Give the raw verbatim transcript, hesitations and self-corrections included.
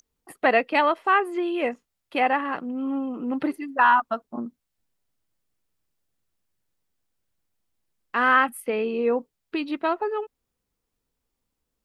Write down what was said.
Espera, que ela fazia, que era, não, não precisava. Ah, sei, eu pedi pra ela fazer um.